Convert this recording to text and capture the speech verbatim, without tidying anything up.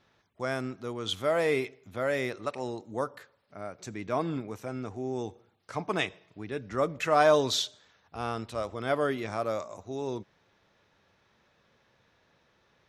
when there was very, very little work uh, to be done within the whole company. We did drug trials, and uh, whenever you had a, a whole